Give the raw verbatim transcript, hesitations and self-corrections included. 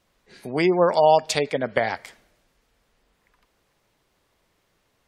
We were all taken aback.